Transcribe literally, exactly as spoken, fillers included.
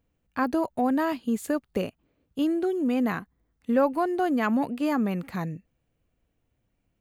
ᱟᱫᱚ ᱚᱱᱟ ᱦᱤᱥᱟᱹᱵᱽ ᱛᱮ ᱤᱧᱫᱩᱧ ᱢᱮᱱᱟ ᱞᱚᱜᱚᱱ ᱫᱚ ᱧᱟᱢᱚᱜ ᱜᱮᱭᱟ ᱢᱮᱱᱠᱷᱟᱱ᱾